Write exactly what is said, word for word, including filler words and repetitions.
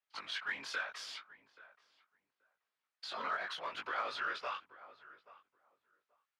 Some screen sets. Sonar X one's browser is the